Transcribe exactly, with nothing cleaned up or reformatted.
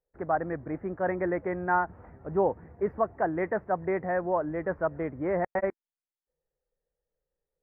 के बारे में ब्रीफिंग करेंगे, लेकिन जो इस वक्त का लेटेस्ट अपडेट है वो लेटेस्ट अपडेट ये है